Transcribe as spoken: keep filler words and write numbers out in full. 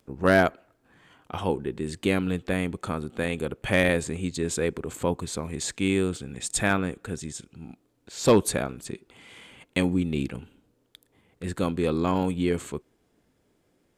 rap. I hope that this gambling thing becomes a thing of the past and he's just able to focus on his skills and his talent, because he's so talented and we need him. It's going to be a long year for